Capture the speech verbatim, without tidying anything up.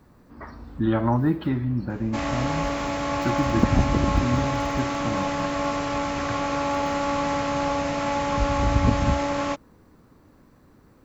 L'Irlandais Kevin Babington s'occupe de transmettre l'image de son enfant.